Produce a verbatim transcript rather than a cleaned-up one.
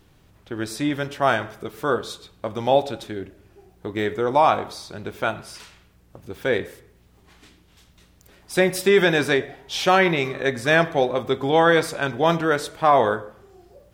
to receive in triumph the first of the multitude who gave their lives in defense of the faith. Saint Stephen is a shining example of the glorious and wondrous power